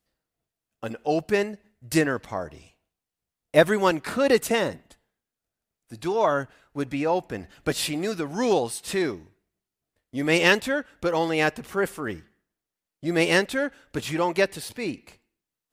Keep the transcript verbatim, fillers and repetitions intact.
An open dinner party. Everyone could attend. The door would be open, but she knew the rules too. You may enter, but only at the periphery. You may enter, but you don't get to speak.